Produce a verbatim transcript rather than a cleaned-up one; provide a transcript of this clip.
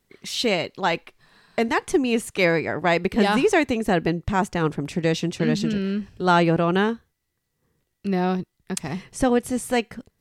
shit. Like, and that to me is scarier, right? Because yeah. these are things that have been passed down from tradition, tradition. Mm-hmm. La Llorona. No. Okay. So it's this like